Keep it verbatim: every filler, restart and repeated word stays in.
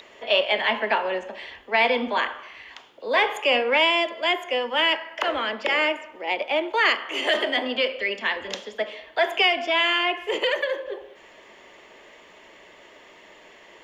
And I forgot what it's called. Red and black. Let's go red, let's go black. Come on, Jags, red and black. And then you do it three times and it's just like, let's go, Jags.